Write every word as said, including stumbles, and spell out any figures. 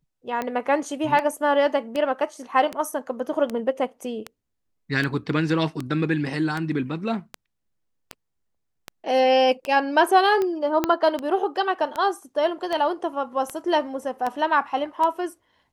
يعني ما كانش في حاجه اسمها رياضه كبيره، ما كانتش الحريم اصلا كانت بتخرج من بيتها كتير. يعني كنت بنزل اقف قدام باب المحل عندي بالبدله. آه كان مثلا هما كانوا بيروحوا الجامعه، كان قصد لهم كده. لو انت ف- بصيت لها في مس- في افلام عبد الحليم حافظ،